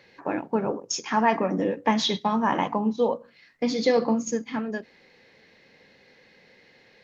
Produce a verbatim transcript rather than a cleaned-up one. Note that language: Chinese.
或者或者我其他外国人的办事方法来工作，但是这个公司他们的